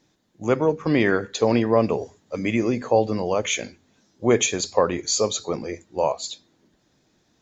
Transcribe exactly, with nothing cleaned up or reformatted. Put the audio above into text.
Liberal Premier Tony Rundle immediately called an election, which his party subsequently lost.